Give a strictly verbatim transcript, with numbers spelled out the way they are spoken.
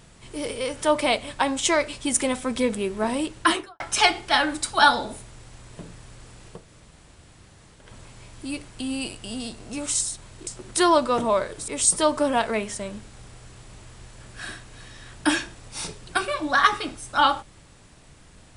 It's okay. I'm sure he's gonna forgive you, right? I got tenth out of twelve. You, you, you, you're still a good horse. You're still good at racing. I'm a laughing stock.